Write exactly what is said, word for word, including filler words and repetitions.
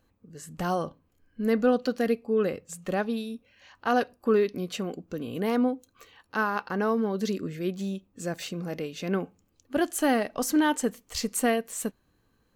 vzdal. Nebylo to tedy kvůli zdraví, ale kvůli něčemu úplně jinému. A ano, moudří už vědí, za vším hledej ženu. V roce osmnáct set třicet se